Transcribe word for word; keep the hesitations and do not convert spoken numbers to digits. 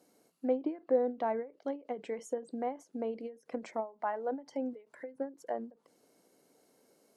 Media burn directly addresses mass media's control by limiting their presence in the